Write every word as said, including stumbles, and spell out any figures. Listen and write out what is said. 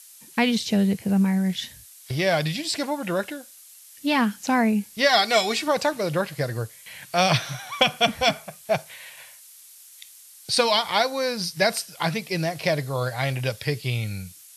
I just chose it because I'm Irish. Yeah. Did you skip over director? Yeah. Sorry. Yeah. No, we should probably talk about the director category. Uh, so I, I was, that's, I think in that category, I ended up picking